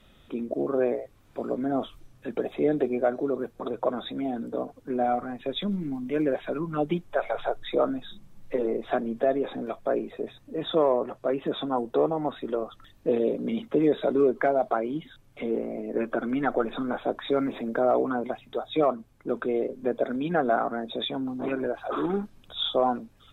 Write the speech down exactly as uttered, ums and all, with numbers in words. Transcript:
que incurre, por lo menos el presidente, que calculo que es por desconocimiento. La Organización Mundial de la Salud no dicta las acciones eh, sanitarias en los países. Eso, los países son autónomos y los eh, ministerios de salud de cada país eh, determina cuáles son las acciones en cada una de las situaciones. Lo que determina la Organización Mundial de la Salud son